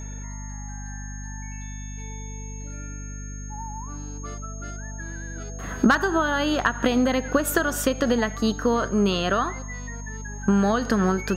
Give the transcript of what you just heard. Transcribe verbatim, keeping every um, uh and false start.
Vado poi a prendere questo rossetto della Kiko nero, molto molto